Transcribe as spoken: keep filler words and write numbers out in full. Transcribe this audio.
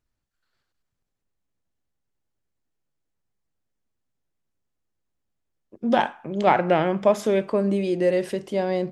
Beh, guarda, non posso che condividere effettivamente.